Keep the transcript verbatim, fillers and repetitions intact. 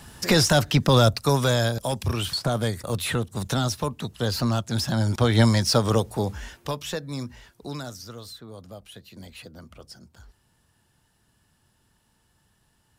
Stawki podatkowe, oprócz stawek od środków transportu, które są na tym samym poziomie co w roku poprzednim, u nas wzrosły o dwa przecinek siedem procent.